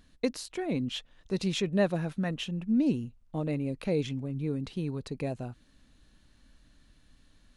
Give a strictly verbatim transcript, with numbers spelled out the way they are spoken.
It's strange that he should never have mentioned me on any occasion when you and he were together."